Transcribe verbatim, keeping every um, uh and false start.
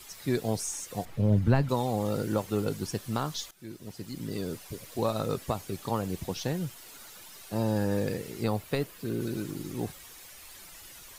que en, en, en blaguant euh, lors de, de cette marche, que on s'est dit mais euh, pourquoi euh, pas Fécamp l'année prochaine. Euh, et en fait, euh,